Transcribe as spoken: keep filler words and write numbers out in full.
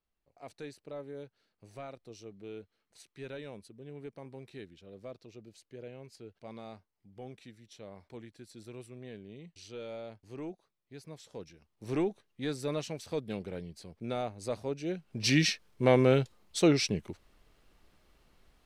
A w tej sprawie warto, żeby wspierający, bo nie mówię pan Bąkiewicz, ale warto, żeby wspierający pana Bąkiewicza politycy zrozumieli, że wróg jest na wschodzie. Wróg jest za naszą wschodnią granicą. Na zachodzie dziś mamy sojuszników.